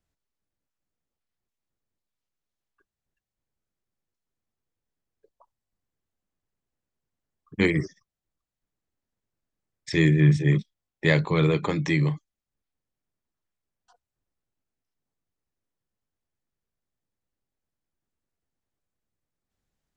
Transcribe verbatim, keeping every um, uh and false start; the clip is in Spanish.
Sí, sí, sí, sí, de acuerdo contigo.